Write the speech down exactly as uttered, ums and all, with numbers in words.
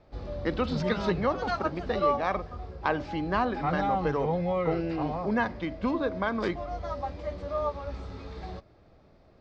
Entonces, que el Señor nos permita llegar al final, hermano, pero con una actitud, hermano, y